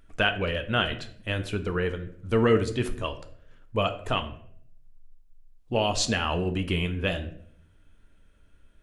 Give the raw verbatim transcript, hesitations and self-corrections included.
That way at night, answered the raven. The road is difficult, but come. Loss now will be gain then.